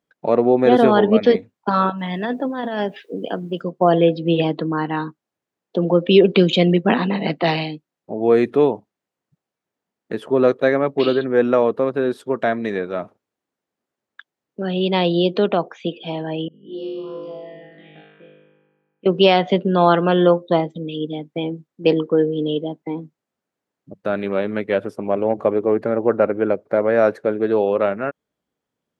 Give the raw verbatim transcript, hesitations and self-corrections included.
और वो मेरे यार से और भी होगा तो नहीं। काम है ना तुम्हारा। अब देखो कॉलेज भी है तुम्हारा, तुमको ट्यूशन भी पढ़ाना रहता है। वही तो। इसको लगता है कि मैं पूरे दिन वेला होता हूँ, वैसे इसको टाइम नहीं देता। वही ना, ये तो टॉक्सिक है भाई, ये बहुत ज्यादा टॉक्सिक। क्योंकि ऐसे नॉर्मल लोग तो ऐसे नहीं रहते हैं, बिल्कुल भी नहीं रहते हैं। पता नहीं भाई मैं कैसे संभालूंगा, कभी कभी तो मेरे को डर भी लगता है भाई, आजकल के जो हो रहा है ना,